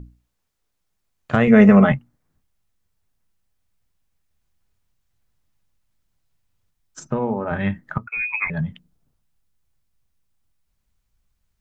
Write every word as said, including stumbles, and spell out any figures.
大概ではない。そうだね。革命だね。